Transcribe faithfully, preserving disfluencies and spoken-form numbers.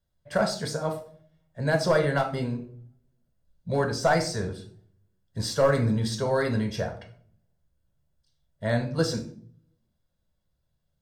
trust yourself. And that's why you're not being more decisive in starting the new story and the new chapter. And listen,